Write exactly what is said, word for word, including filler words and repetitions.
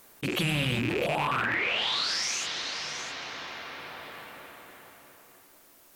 Game on.